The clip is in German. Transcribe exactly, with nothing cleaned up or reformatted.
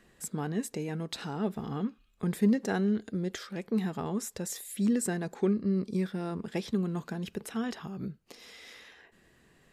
des Mannes, der ja Notar war, und findet dann mit Schrecken heraus, dass viele seiner Kunden ihre Rechnungen noch gar nicht bezahlt haben.